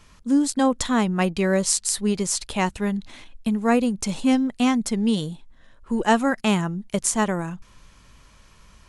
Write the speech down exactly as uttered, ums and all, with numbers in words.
Lose no time, my dearest, sweetest Catherine, in writing to him and to me, whoever am, et cetera.